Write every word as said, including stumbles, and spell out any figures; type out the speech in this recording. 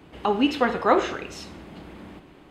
a week's worth of groceries.